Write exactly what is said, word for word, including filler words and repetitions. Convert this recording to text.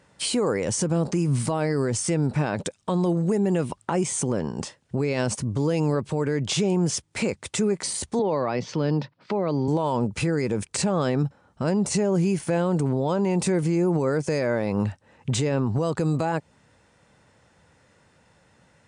Curious about the virus impact on the women of Iceland, we asked Bling reporter James Pick to explore Iceland for a long period of time until he found one interview worth airing. Jim, welcome back.